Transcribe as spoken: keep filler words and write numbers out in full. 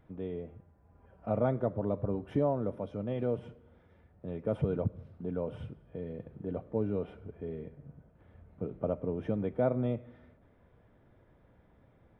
de arranca por la producción, los fasoneros, en el caso de los, de los, eh, de los pollos eh, para producción de carne,